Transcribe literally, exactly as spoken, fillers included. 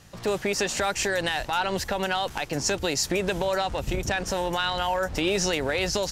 To a piece of structure and that bottom's coming up, I can simply speed the boat up a few tenths of a mile an hour to easily raise those